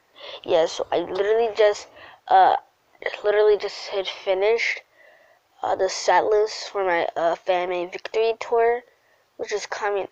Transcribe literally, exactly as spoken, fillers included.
Yeah, so I literally just, uh, literally just hit finished uh, the set list for my uh, fan made victory tour, which is coming